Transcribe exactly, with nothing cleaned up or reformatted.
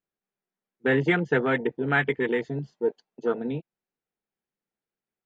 Belgium severed diplomatic relations with Germany.